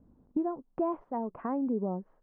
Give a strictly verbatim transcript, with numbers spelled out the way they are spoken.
You don't guess how kind he was.